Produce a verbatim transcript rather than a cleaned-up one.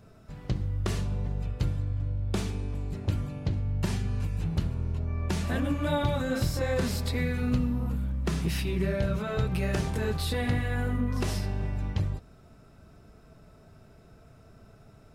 And another says too, if you'd ever get the chance.